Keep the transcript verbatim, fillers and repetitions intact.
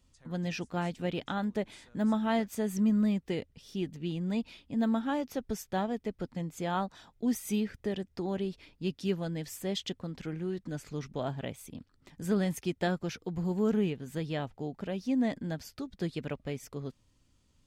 Вони шукають варіанти, намагаються змінити хід війни і намагаються поставити потенціал усіх територій, які вони все ще контролюють, на службу агресії. Зеленський також обговорив заявку України на вступ до Європейського Союзу.